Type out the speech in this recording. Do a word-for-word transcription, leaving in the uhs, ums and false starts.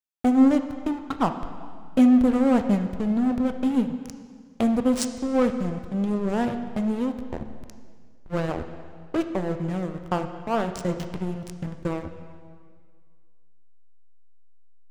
and lift him up, and draw him to nobler aims, and restore him to new life and youth. Well, we all know how far such dreams can go.